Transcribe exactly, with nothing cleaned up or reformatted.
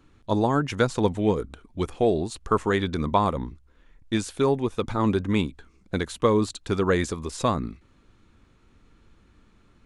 A large vessel of wood, with holes perforated in the bottom, is filled with the pounded meat and exposed to the rays of the sun.